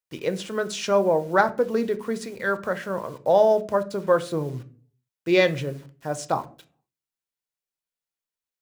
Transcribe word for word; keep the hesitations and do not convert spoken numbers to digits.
The instruments show a rapidly decreasing air pressure on all parts of Barsoom. The engine has stopped.